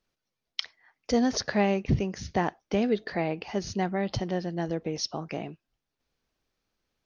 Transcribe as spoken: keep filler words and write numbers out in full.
Dennis Craig thinks that David Craig has never attended another baseball game.